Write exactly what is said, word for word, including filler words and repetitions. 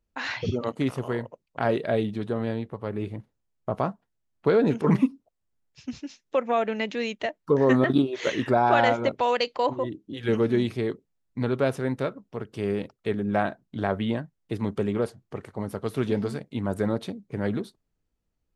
Lo Ay, primero que hice fue, no. ahí, ahí yo llamé a mi papá y le dije, papá, ¿puede venir por Ujú. mí? Por favor, una ayudita Por favor, una ayudita. Y para este claro, pobre cojo. y, y luego yo Ujú. dije, no les voy a hacer entrar porque el- la, la vía es muy peligrosa, porque como está Ujú. construyéndose y más de noche, que no hay luz,